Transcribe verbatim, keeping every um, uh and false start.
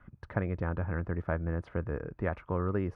cutting it down to one hundred thirty-five minutes for the theatrical release.